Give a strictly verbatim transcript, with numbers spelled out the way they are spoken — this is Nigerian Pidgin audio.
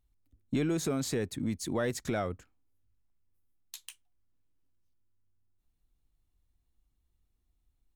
Yellow sunset with white cloud.